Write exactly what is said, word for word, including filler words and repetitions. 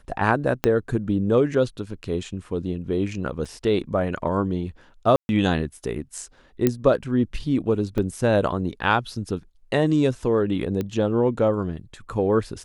To add that there could be no justification for the invasion of a state by an army of the United States is but to repeat what has been said on the absence of any authority in the general government to coerce a